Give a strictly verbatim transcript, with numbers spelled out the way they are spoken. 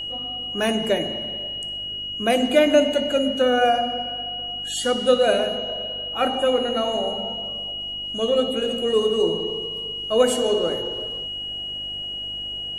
Mankind. Mankind ಅಂತಕ್ಕಂಥ ಶಬ್ದದ ಅರ್ಥವನ್ನು ನಾವು ಮೊದಲು ತಿಳಿದುಕೊಳ್ಳುವುದು ಅವಶ್ಯವಾಗಿದೆ.